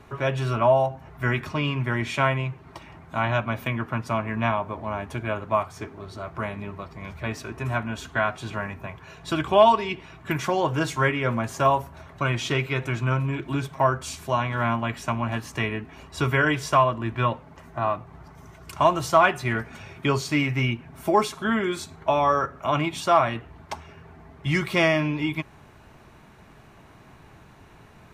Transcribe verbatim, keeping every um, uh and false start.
edges at all. Very clean, very shiny. I have my fingerprints on here now, but when I took it out of the box, it was uh, brand new looking. Okay, so it didn't have no scratches or anything. So the quality control of this radio myself, when I shake it, there's no new, loose parts flying around like someone had stated. So very solidly built. Uh, on the sides here, you'll see the four screws are on each side. You can you can.